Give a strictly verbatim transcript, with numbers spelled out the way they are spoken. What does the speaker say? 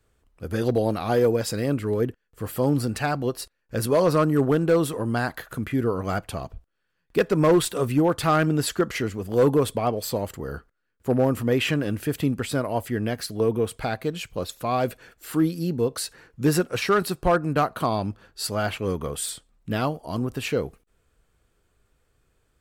Available on iOS and Android for phones and tablets, as well as on your Windows or Mac computer or laptop. Get the most of your time in the Scriptures with Logos Bible software. For more information and fifteen percent off your next Logos package, plus five free ebooks, visit assuranceofpardon.com slash Logos. Now, on with the show.